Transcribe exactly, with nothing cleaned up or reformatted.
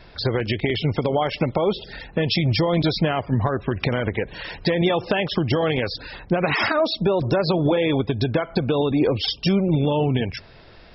of Education for the Washington Post, and she joins us now from Hartford, Connecticut. Danielle, thanks for joining us. Now, the House bill does away with the deductibility of student loan interest.